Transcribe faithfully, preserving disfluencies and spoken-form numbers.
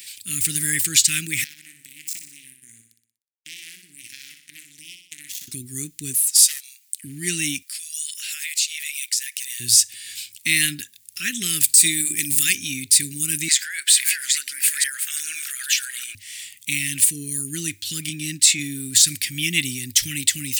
Uh, for the very first time, we have an advancing leader group, and we have an elite inner circle group with some really cool, high-achieving executives. And I'd love to invite you to one of these groups if you're looking for your own growth journey and for really plugging into some community in twenty twenty-three.